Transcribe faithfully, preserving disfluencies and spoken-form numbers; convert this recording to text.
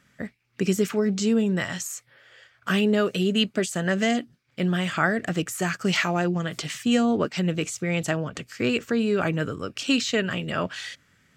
Because if we're doing this, I know eighty percent of it in my heart of exactly how I want it to feel, what kind of experience I want to create for you. I know the location. I know